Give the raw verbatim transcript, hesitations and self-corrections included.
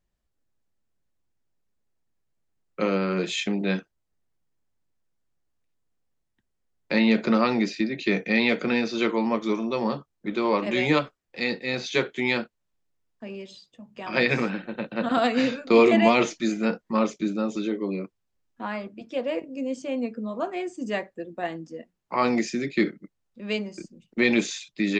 Ee, şimdi en yakını hangisiydi ki? En yakını en sıcak olmak zorunda mı? Bir de o var. Evet. Dünya. En, en sıcak dünya. Hayır. Çok Hayır yanlış. mı? Hayır. Bir Doğru, kere Mars bizden Mars bizden sıcak oluyor. hayır. Bir kere Güneş'e en yakın olan en sıcaktır bence. Hangisiydi ki? Venüs'müş. Venüs diyecek.